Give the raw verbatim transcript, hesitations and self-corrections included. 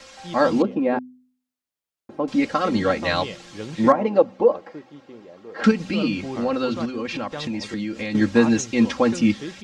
aren't looking at the funky economy right now, writing a book could be one of those blue ocean opportunities for you and your business in twenty